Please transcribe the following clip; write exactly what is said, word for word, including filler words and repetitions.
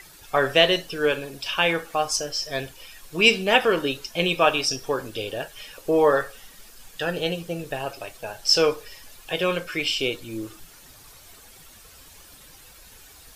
are vetted through an entire process, and we've never leaked anybody's important data or done anything bad like that. So I don't appreciate you